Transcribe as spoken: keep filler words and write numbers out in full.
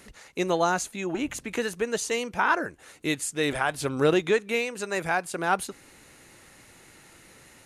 in the last few weeks because it's been the same pattern. It's they've had some really good games and they've had some absolute